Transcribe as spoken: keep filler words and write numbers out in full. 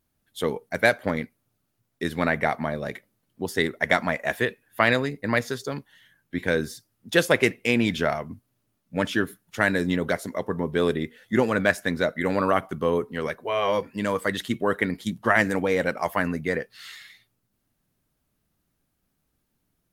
So at that point is when I got my, like, we'll say I got my F it finally in my system, because just like at any job, once you're trying to, you know, got some upward mobility, you don't want to mess things up. You don't want to rock the boat. And you're like, well, you know, if I just keep working and keep grinding away at it, I'll finally get it.